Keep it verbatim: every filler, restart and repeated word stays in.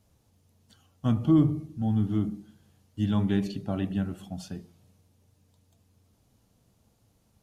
Un peu, mon neveu, dit l'Anglaise qui parlait bien le français.